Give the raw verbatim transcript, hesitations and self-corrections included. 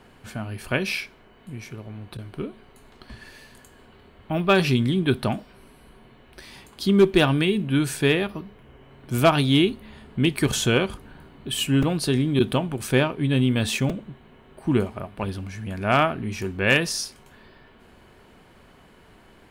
Je fais un refresh. Et je vais le remonter un peu. En bas, j'ai une ligne de temps qui me permet de faire varier mes curseurs le long de cette ligne de temps pour faire une animation couleur. Alors par exemple, je viens là, lui je le baisse.